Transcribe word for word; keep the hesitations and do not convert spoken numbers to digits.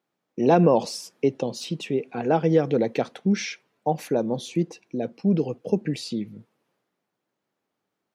L'amorce étant située à l'arrière de la cartouche enflamme ensuite la poudre propulsive.